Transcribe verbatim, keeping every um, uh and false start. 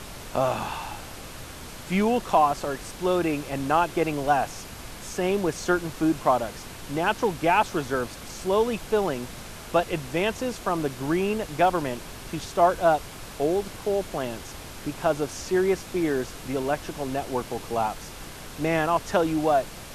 Uh, fuel costs are exploding and not getting less. Same with certain food products. Natural gas reserves slowly filling, but advances from the green government to start up old coal plants because of serious fears the electrical network will collapse. Man, I'll tell you what,